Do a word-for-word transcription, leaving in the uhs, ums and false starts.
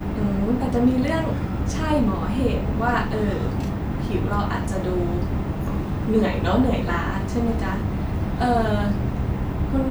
อืมแต่จะมีเรื่องใช่หมอเห็นว่าเออผิวเราอาจจะดูเหนื่อยเนาะเหนื่อยล้าใช่ไหมจ๊ะเออคุณ